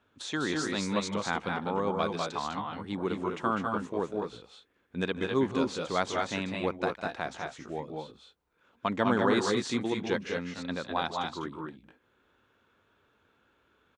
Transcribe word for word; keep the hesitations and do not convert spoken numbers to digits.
Serious thing must have happened to Moreau by this time, or he would have returned before this, and that it behooved us to ascertain what that catastrophe was. Montgomery raised his feeble objections, and at last agreed.